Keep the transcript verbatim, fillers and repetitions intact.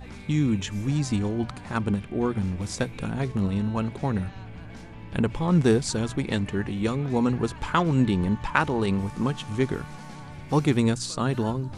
huge, wheezy old cabinet organ was set diagonally in one corner, and upon this, as we entered, a young woman was pounding and paddling with much vigor, while giving us sidelong